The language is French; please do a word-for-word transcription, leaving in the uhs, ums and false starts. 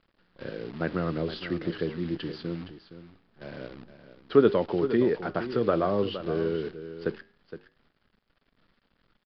euh, Nightmare on Elm Street, les Freddy, les Jason. Euh, toi, de ton côté, à partir de l'âge de cette